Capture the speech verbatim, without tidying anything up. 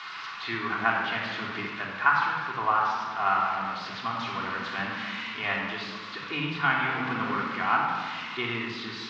to have had the chance to have been pastoring for the last, uh, I don't know, six months or whatever it's been. And just anytime you open the Word of God, it is just